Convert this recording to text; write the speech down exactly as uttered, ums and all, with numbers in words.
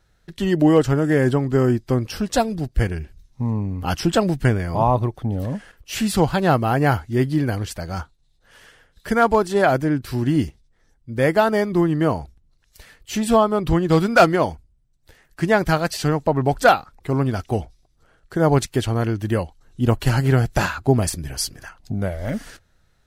끼리 모여 저녁에 예정되어 있던 출장 뷔페를 음. 아 출장 뷔페네요. 아 그렇군요. 취소하냐 마냐 얘기를 나누시다가 큰아버지의 아들 둘이 내가 낸 돈이며 취소하면 돈이 더 든다며 그냥 다 같이 저녁밥을 먹자 결론이 났고 큰아버지께 전화를 드려 이렇게 하기로 했다고 말씀드렸습니다. 네.